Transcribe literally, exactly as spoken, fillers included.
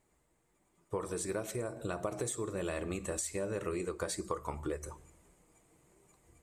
Por desgracia, la parte sur de la ermita se ha derruido casi por completo.